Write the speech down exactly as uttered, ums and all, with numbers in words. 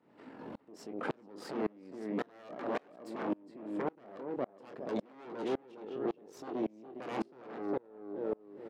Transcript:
this incredible series. You know, I love to, to further talk about your relationship with the city, but also